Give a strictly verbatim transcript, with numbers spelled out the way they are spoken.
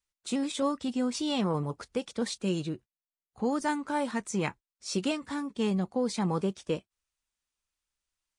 中小企業支援を目的としている。鉱山開発や資源関係の公社もできて、